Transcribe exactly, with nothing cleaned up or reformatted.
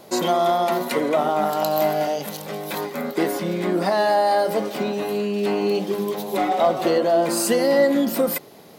It's not to lie. If you have a key, I'll get us in for